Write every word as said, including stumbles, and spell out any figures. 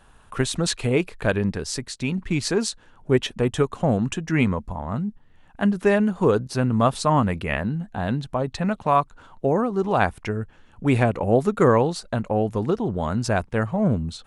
Christmas cake cut into sixteen pieces, which they took home to dream upon, and then hoods and muffs on again, and by ten o'clock or a little after, we had all the girls and all the little ones at their homes.